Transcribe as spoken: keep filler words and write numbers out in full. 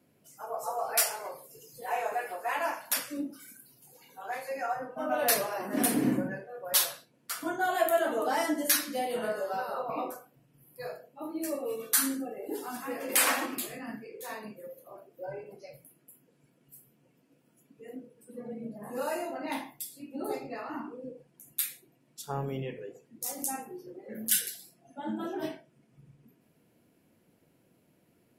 मन्डललाई पहिला भोगायो अनि त्यसपछि ड्याडीलाई भोगायो अब यो किन्नु पर्यो छ मिनट भयो